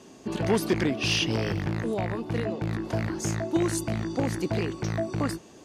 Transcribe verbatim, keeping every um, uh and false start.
Pusti priču. U ovom trenutku. Pusti, pusti priču. Pusti.